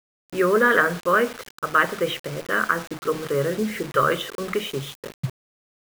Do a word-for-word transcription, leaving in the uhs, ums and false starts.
Viola Landvoigt arbeitete später als Diplom-Lehrerin für Deutsch und Geschichte.